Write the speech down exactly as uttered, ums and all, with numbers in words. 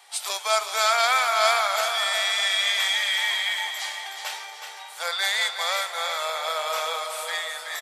στο μπαρδάρι, θα λέει μάνα φίλη.